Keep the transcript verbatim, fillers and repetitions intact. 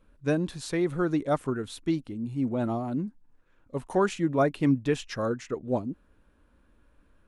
Then, to save her the effort of speaking, he went on, "Of course you'd like him discharged at once."